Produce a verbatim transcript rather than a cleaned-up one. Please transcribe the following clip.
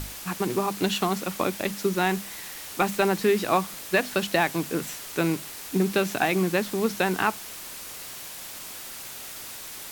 hat man überhaupt eine Chance, erfolgreich zu sein, was dann natürlich auch selbstverstärkend ist. Dann nimmt das eigene Selbstbewusstsein ab.